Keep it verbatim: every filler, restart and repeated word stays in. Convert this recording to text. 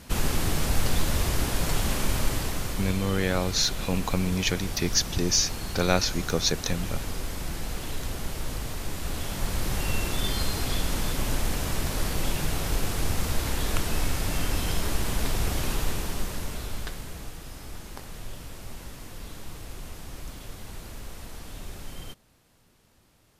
Memorial's homecoming usually takes place the last week of September.